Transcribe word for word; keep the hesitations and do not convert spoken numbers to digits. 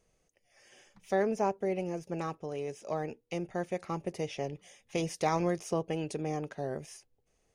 Firms operating as monopolies or in imperfect competition face downward-sloping demand curves.